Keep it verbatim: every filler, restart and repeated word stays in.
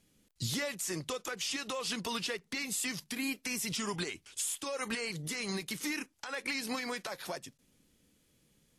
Ельцин, тот вообще должен получать пенсию в три тысячи рублей. Сто рублей в день на кефир, а на клизму ему и так хватит.